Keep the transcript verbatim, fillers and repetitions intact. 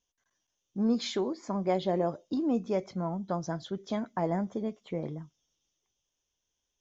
Michaud s'engage alors immédiatement dans un soutien à l'intellectuel.